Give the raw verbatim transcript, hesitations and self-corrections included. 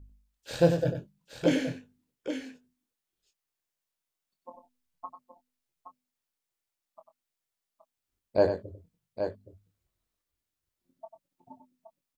Ecco, ecco.